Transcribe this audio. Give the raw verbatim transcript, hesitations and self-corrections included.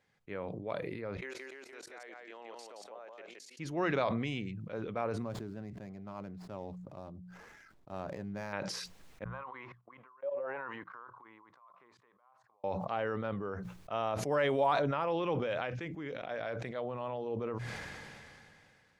you know, why, you know, here's, here's this guy who's dealing with so much, and he's, he's worried about me about as much as anything and not himself. Um, uh, and that's, and then we, we derailed our interview, Kirk. We, we talked K-State basketball, I remember, uh, for a while, not a little bit. I think we, I, I think I went on a little bit of